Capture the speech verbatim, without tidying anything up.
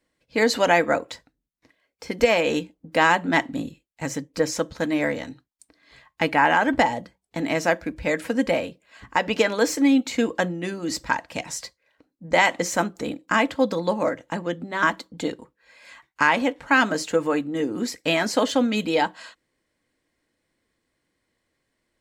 Here's what I wrote. Today, God met me as a disciplinarian. I got out of bed, and as I prepared for the day, I began listening to a news podcast. That is something I told the Lord I would not do. I had promised to avoid news and social media